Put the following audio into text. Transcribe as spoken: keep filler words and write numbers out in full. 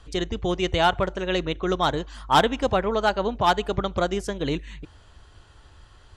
எச்சரித்து போதிய தயார்படுத்தல்களை மேற்கொள்ளுமாறு அறிவிக்கப்பட்டுள்ளதாகவும் பாதிக்கப்படும் பிரதேசங்களில்